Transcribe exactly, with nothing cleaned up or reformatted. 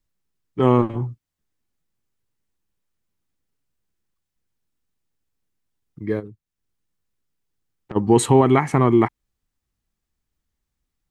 اه، جامد. طب بص، هو اللي احسن ولا